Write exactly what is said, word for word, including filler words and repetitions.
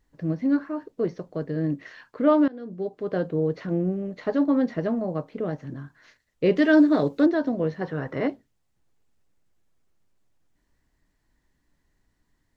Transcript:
같은 거 생각하고 있었거든. 그러면은 무엇보다도 장, 자전거면 자전거가 필요하잖아. 애들은 한 어떤 자전거를 사줘야 돼?